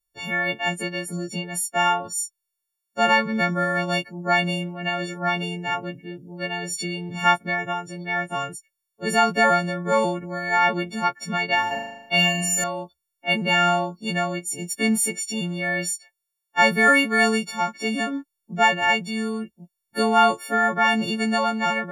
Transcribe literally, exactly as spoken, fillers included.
parent as it is losing a spouse. But I remember, like, running, when I was running, I would, when I was doing half marathons and marathons, was out there on the road where I would talk to my dad. And so, and now, you know, it's, it's been sixteen years. I very rarely talk to him, but I do go out for a run, even though I'm not a